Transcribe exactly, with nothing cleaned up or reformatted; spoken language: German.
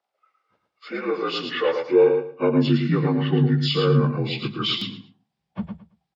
Viele Wissenschaftler haben sich hieran schon die Zähne ausgebissen.